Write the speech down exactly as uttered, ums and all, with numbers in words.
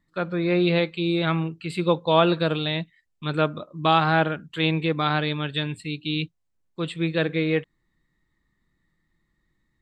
का तो यही है कि हम किसी को कॉल कर लें, मतलब बाहर, ट्रेन के बाहर इमरजेंसी की, कुछ भी करके ये